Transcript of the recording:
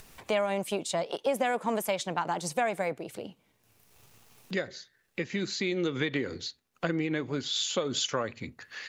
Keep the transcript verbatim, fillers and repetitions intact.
their own future. Is there a conversation about that? Just very, very briefly. Yes. If you've seen the videos, I mean, it was so striking.